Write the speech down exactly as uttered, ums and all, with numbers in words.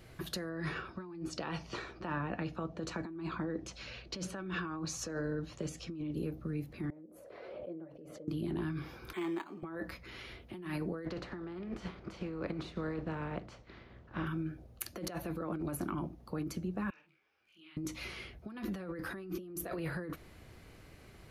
After Rowan's death, that I felt the tug on my heart to somehow serve this community of bereaved parents in Northeast Indiana. And Mark and I were determined to ensure that um, the death of Rowan wasn't all going to be bad. And one of the recurring themes that we heard